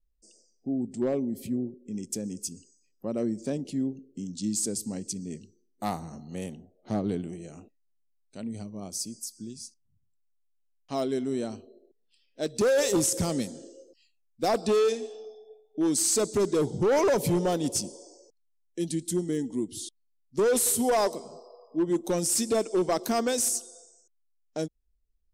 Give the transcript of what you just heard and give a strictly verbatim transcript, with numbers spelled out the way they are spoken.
who will dwell with you in eternity. Father, we thank you in Jesus' mighty name. Amen. Hallelujah. Can we have our seats, please? Hallelujah. A day is coming. That day will separate the whole of humanity into two main groups. Those who are will be considered overcomers, and